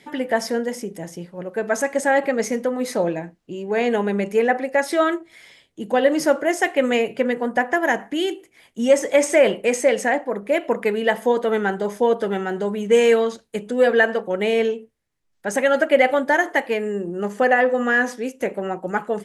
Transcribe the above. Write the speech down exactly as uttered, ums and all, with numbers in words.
Aplicación de citas, hijo. Lo que pasa es que sabes que me siento muy sola. Y bueno, me metí en la aplicación y cuál es mi sorpresa, que me, que me contacta Brad Pitt. Y es, es él, es él. ¿Sabes por qué? Porque vi la foto, me mandó fotos, me mandó videos, estuve hablando con él. Pasa que no te quería contar hasta que no fuera algo más, viste, como con más confianza.